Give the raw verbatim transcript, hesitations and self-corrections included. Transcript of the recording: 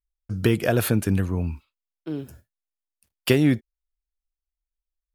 a big elephant in the room. Mm. Can you